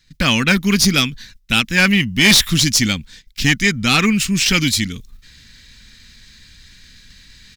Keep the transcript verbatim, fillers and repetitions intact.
একটা অর্ডার করেছিলাম, তাতে আমি বেশ খুশি ছিলাম। খেতে দারুণ সুস্বাদু ছিল।